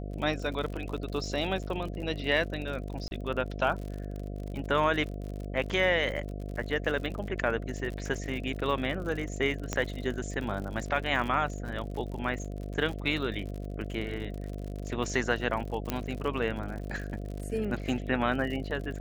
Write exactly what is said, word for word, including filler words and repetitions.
mas agora por enquanto eu tô sem, mas tô mantendo a dieta, ainda consigo adaptar. Então ali, é que é, a dieta ela é bem complicada, porque você precisa seguir pelo menos ali seis dos sete dias da semana. Mas para ganhar massa é um pouco mais tranquilo ali, porque se você exagerar um pouco não tem problema, né? Sim. No fim de semana a gente às vezes